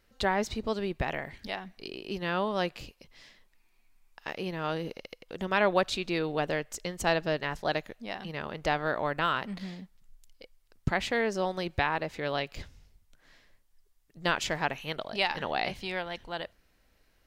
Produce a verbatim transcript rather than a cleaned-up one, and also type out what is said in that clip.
drives people to be better. Yeah. You know, like, you know, no matter what you do, whether it's inside of an athletic, yeah. you know, endeavor or not, mm-hmm. pressure is only bad if you're like not sure how to handle it yeah. in a way. If you're like, let it